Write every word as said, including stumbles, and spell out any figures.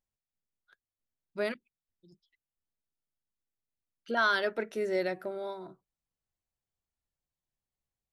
Bueno, claro, porque era como,